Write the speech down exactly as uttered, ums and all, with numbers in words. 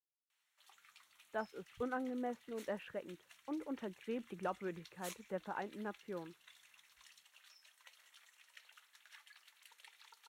Das ist unangemessen und erschreckend und untergräbt die Glaubwürdigkeit der Vereinten Nationen.